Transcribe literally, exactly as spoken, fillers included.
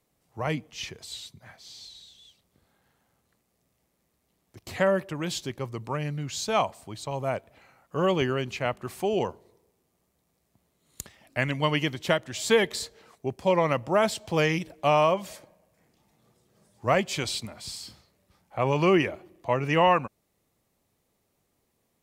righteousness. The characteristic of the brand new self. We saw that earlier in chapter four. And then when we get to chapter six, we'll put on a breastplate of righteousness. Hallelujah. Part of the armor.